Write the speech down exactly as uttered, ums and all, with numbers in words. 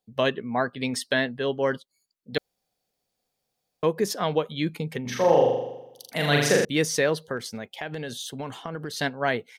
budget marketing spent, billboards. Don't focus on what you can control. And like I said, be a salesperson. Like Kevin is one hundred percent right.